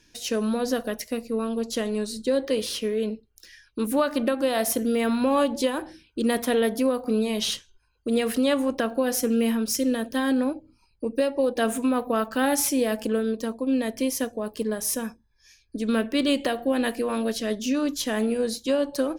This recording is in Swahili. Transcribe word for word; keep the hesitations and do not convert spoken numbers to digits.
kuchomoza katika kiwango cha nyuzi joto ishirini. Mvua kidogo ya asilimia moja inatarajiwa kunyesha. Unyevunyevu utakuwa asilimia hamsini na tano. Upepo utavuma kwa kasi ya kilomita kumi na tisa kwa kila saa. Jumapili itakuwa na kiwango cha juu cha nyuzi joto